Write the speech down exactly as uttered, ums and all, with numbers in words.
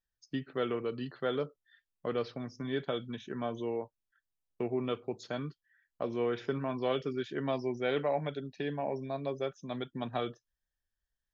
ist die Quelle oder die Quelle. Aber das funktioniert halt nicht immer so, so hundert Prozent. Also ich finde, man sollte sich immer so selber auch mit dem Thema auseinandersetzen, damit man halt